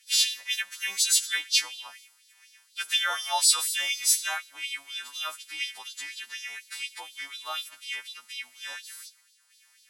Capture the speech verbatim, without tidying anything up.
feeling bruises from joy. But there are also things that we would love to be able to do to you and people you would love to be able to be with.